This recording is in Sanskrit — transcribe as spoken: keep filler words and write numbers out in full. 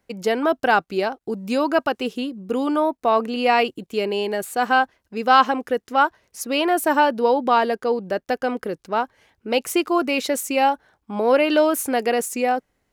जन्म प्राप्य, उद्योगपतिः ब्रूनो पाग्लियाई इत्यनेन सह विवाहं कृत्वा, स्वेन सह द्वौ बालकौ दत्तकं कृत्वा, मेक्सिको देशस्य मोरेलोस् नगरस्य